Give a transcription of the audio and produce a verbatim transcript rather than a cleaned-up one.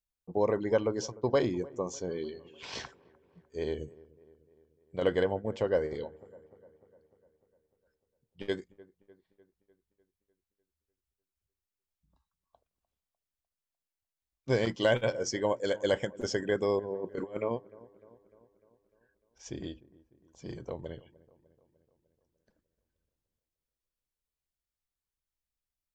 puedo replicar lo que hizo en tu país, entonces eh, no lo queremos mucho acá, digamos. Yo, eh, claro, así como el, el agente secreto peruano, sí, sí, de todas maneras.